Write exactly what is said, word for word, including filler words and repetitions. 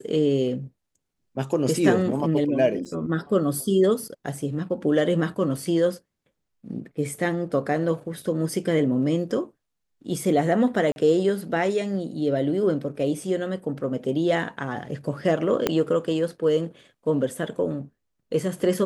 eh, Más que conocidos, están ¿no? Más en el populares. momento más conocidos, así es, más populares, más conocidos, que están tocando justo música del momento y se las damos para que ellos vayan y, y evalúen, porque ahí sí yo no me comprometería a escogerlo. Y yo creo que ellos pueden conversar con esas tres